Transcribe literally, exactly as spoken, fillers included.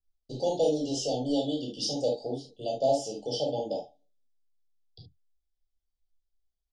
Quelle compagnie dessert Miami depuis Santa Cruz, La Paz et Cochabamba?